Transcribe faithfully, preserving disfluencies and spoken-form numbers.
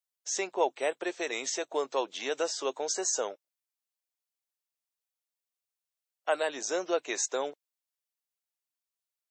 sem qualquer preferência quanto ao dia da sua concessão. Analisando a questão